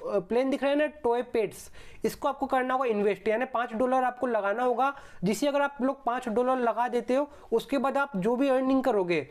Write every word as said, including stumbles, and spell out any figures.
plane दिख रहा है ना टॉय पेट्स, इसको आपको करना होगा इन्वेस्ट, यानी पाँच डॉलर आपको लगाना होगा, जिसे अगर आप लोग पाँच डॉलर लगा देते हो उसके बाद आप जो भी अर्निंग करोगे